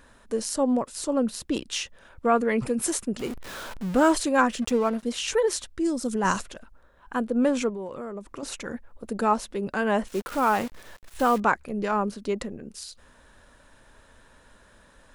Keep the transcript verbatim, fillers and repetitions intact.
this somewhat solemn speech, rather inconsistently, bursting out into one of his shrillest peals of laughter, and the miserable Earl of Gloucester, with a gasping, unearthly cry, fell back in the arms of the attendants.